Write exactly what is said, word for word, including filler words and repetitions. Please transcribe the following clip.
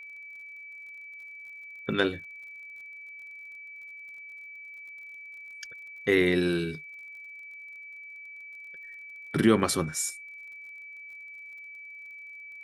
Ándale. El río Amazonas.